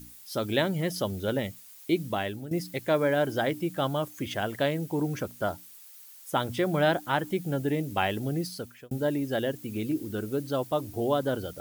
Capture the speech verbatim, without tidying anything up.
सगल्यांक हें समजलें, एक बायलमनीस एका वेळार जायतीं कामां फिशालकायेन करूंक शकता. सांगचें म्हळ्यार आर्थीक नदरेन बायलमनीस सक्षम जाली जाल्यार तिगेली उदरगत जावपाक भोव आदार जाता.